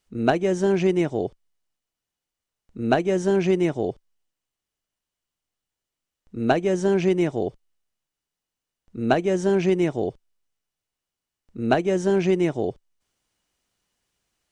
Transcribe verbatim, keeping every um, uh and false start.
Magasins généraux. Magasins généraux. Magasins généraux. Magasins généraux. Magasins généraux.